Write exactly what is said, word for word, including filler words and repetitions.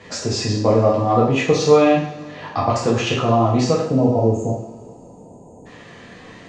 Jste si zbalila to nádobíčko svoje a pak jste už čekala na výsledku, mou Pavlko?